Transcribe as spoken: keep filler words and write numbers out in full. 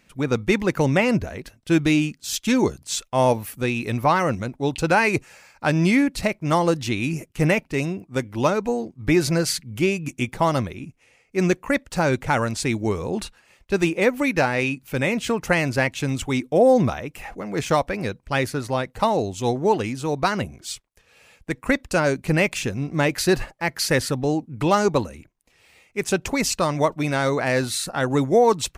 with a biblical mandate to be stewards of the environment. Well, today, a new technology connecting the global business gig economy in the cryptocurrency world to the everyday financial transactions we all make when we're shopping at places like Coles or Woolies or Bunnings. The crypto connection makes it accessible globally. It's a twist on what we know as a rewards